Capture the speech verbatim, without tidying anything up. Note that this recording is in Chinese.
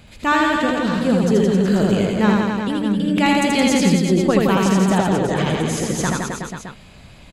大家觉得哇，叶永志很可怜，那应应该这件事情不会发生在我的孩子身上。